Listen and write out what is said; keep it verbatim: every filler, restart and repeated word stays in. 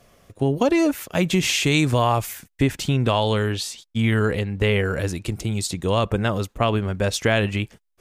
well, what if I just shave off fifteen dollars here and there as it continues to go up? And that was probably my best strategy.